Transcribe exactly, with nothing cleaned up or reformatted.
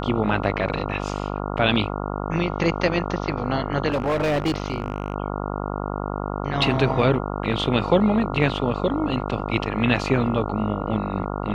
equipo mata carreras. Para mí. Muy tristemente sí, pues no, no te lo puedo rebatir, sí. No. Siento el jugador que en su mejor momento, llega en su mejor momento y termina siendo como un, un